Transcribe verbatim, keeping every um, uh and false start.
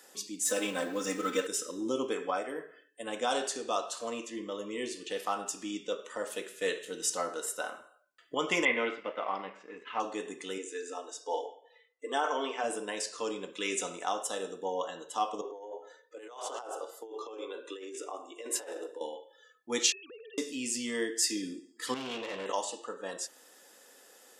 speed setting, I was able to get this a little bit wider, and I got it to about twenty-three millimeters, which I found it to be the perfect fit for the Starbuzz stem. One thing I noticed about the Onyx is how good the glaze is on this bowl. It not only has a nice coating of glaze on the outside of the bowl and the top of the bowl, but it also has a full coating of glaze on the inside of the bowl, which makes it easier to clean, and it also prevents